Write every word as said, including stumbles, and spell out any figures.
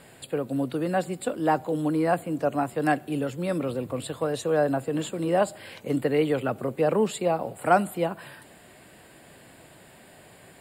Pero, como tú bien has dicho, la comunidad internacional y los miembros del Consejo de Seguridad de Naciones Unidas, entre ellos la propia Rusia o Francia,